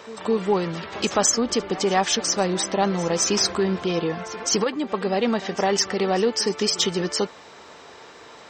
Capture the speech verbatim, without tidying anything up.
войны и, по сути, потерявших свою страну, Российскую империю. Сегодня поговорим о февральской революции тысяча девятьсот